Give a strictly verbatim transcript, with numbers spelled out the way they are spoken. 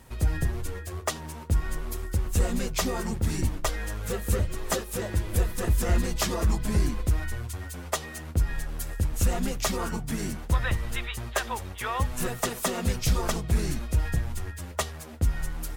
Femi Jolubi, Femi Jolubi, Femi Jolubi, Femi Jolubi.